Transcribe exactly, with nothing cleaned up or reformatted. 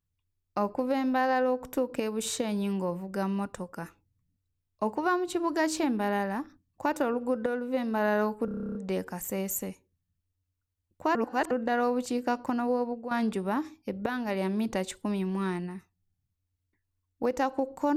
Okuva e Mbarara okutuuka e Bushenyi ng'ovuga mmotoka. Okuva mu kibuga ky'e Mbarara, kwata oluguudo oluva e Mbarara okudda e Kasese. Kwata oludda lw'obukiikakkono bw'obugwanjuba ebbanga lya mita kikumi mu ana. Weta ku kkono